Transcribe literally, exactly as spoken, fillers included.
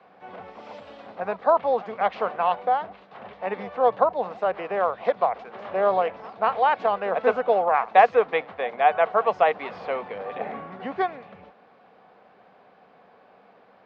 And then purples do extra knockback. And if you throw purples inside B, they are hitboxes. They're like, not latch on, they're that's physical wraps. That's a big thing. That, that purple side B is so good. You can